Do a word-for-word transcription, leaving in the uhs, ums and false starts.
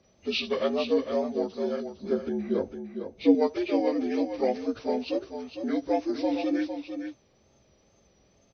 This is the Extra Airport React getting here. So what is our new profit function? New profit function is